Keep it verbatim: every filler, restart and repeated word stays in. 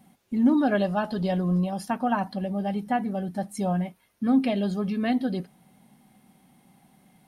Il numero elevato di alunni ha ostacolato le modalità di valutazione nonché lo svolgimento dei